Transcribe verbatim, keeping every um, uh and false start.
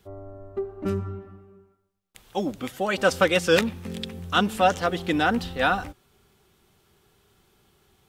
Oh, bevor ich das vergesse, Anfahrt habe ich genannt, ja.